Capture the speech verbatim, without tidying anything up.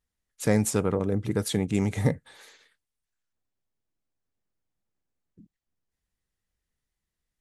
senza però le implicazioni chimiche.